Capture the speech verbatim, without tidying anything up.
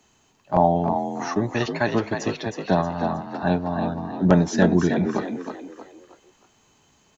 Auf Schwimmfähigkeit nicht verzichtet, da Taiwan über eine sehr gute Info